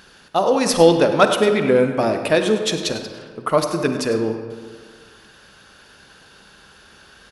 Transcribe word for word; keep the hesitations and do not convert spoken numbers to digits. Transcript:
I always hold that much may be learned by a casual chit-chat across the dinner table.